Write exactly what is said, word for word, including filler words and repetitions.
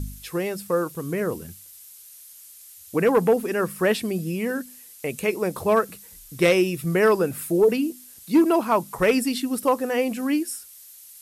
transferred from Maryland. When they were both in their freshman year and Caitlin Clark gave Maryland forty, do you know how crazy she was talking to Angel Reese?